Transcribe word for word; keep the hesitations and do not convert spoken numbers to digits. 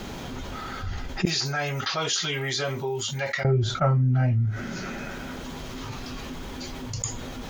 His name closely resembles Neko's own name.